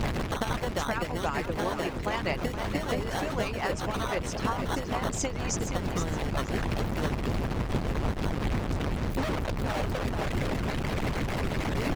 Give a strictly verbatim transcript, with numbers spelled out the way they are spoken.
Travel by the Lonely Planet, thank Philly as one of its top ten cities.